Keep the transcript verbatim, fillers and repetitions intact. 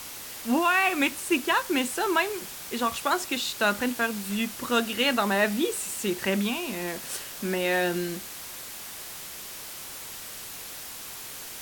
Ouais, mais tu sais, Cap, mais ça, même, genre, je pense que je suis en train de faire du progrès dans ma vie, c'est très bien, euh, mais, euh,